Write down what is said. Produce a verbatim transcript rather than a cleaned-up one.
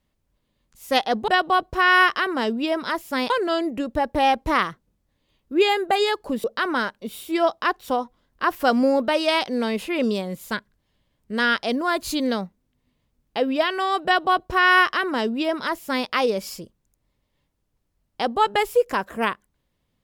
Sɛ ɛbɔ bɛbɔ paa ama wiem asan ɔnondu pɛpɛɛpɛ a, wiem bɛyɛ kusu ama nsuo atɔ afa mu bɛyɛ nnɔnhwere mmiɛnsa. Na ɛno akyi no, awia no bɛbɔ paa ama wiem asan ayɛ hye. Ɛbɔ bɛsi kakra.